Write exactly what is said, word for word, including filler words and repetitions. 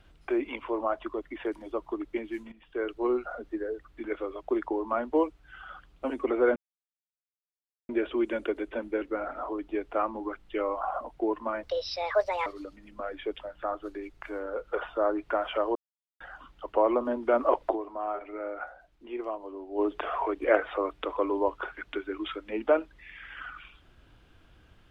információkat kiszedni az akkori pénzügyminiszterből, illetve az akkori kormányból. Amikor az er en dé es úgy döntött decemberben, hogy támogatja a kormányt és hozzájárul a minimális ötven százalék összeállításához a parlamentben, akkor már nyilvánvaló volt, hogy elszaladtak a lovak kétezer-huszonnégyben.